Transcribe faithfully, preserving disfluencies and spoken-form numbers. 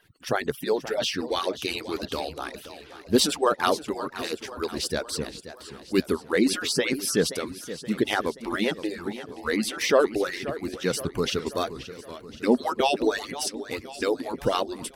trying to field dress your wild game with a dull knife. This is where Outdoor Edge really steps in. With the Razor Safe system, you can have a brand new razor sharp blade with just the push of a button. No more dull blades and no more problems